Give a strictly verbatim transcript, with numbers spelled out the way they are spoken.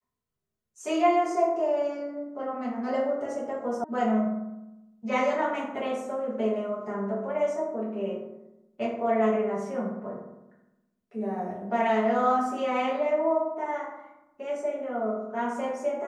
Sí, ya yo sé que él por lo menos no le gusta ciertas cosas. Bueno, ya yo no me estreso y peleo tanto por eso porque es por la relación, pues. Claro. Para no, si a él le gusta, qué sé yo, hacer ciertas